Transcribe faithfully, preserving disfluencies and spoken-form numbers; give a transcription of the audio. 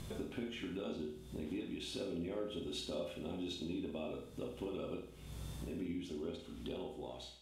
If the picture does it, they give you seven yards of the stuff, and I just need about a, a foot of it. Maybe use the rest for dental floss.